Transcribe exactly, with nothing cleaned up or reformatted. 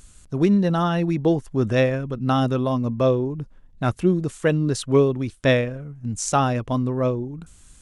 The wind and I, we both were there, but neither long abode. Now through the friendless world we fare, and sigh upon the road.